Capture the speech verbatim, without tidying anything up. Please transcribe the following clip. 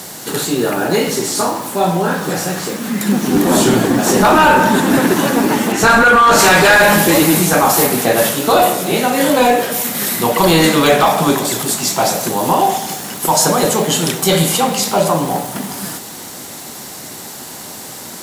Aussi dans l'année, c'est cent fois moins que la cinquième. C'est pas mal. Simplement, c'est un gars qui fait des bêtises à Marseille avec les Kalachnikov, il est dans les nouvelles. Donc, comme il y a des nouvelles partout et qu'on sait tout ce qui se passe à tout moment, forcément, il y a toujours quelque chose de terrifiant qui se passe dans le monde.